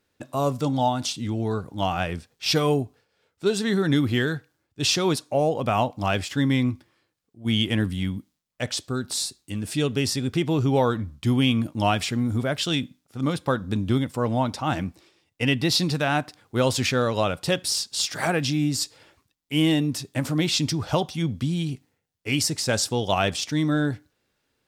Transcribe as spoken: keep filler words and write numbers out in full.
of the Launch Your Live show. For those of you who are new here, this show is all about live streaming. We interview experts in the field, basically people who are doing live streaming, who've actually, for the most part, been doing it for a long time. In addition to that, we also share a lot of tips, strategies, and information to help you be a successful live streamer.